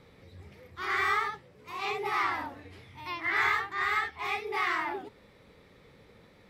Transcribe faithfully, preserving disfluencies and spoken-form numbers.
Up and down, and up, up and down.